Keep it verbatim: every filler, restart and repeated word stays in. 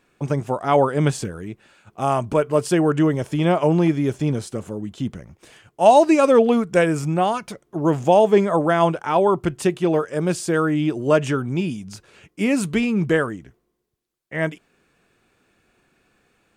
something for our emissary. Um, but let's say we're doing Athena, only the Athena stuff are we keeping. All the other loot that is not revolving around our particular emissary ledger needs is being buried. And